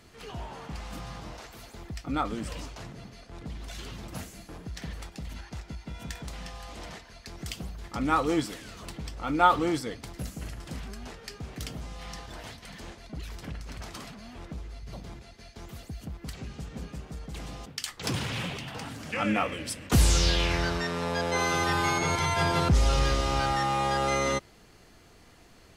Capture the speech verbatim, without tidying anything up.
I'm not losing. I'm not losing. I'm not losing. I'm not losing.